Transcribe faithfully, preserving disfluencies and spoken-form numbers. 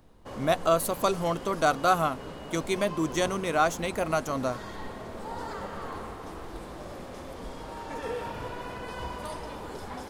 ਮੈਂ ਅਸਫ਼ਲ ਹੋਣ ਤੋਂ ਡਰਦਾ ਹਾਂ ਕਿਉਂਕਿ ਮੈਂ ਦੂਜਿਆਂ ਨੂੰ ਨਿਰਾਸ਼ ਨਹੀਂ ਕਰਨਾ ਚਾਹੁੰਦਾ।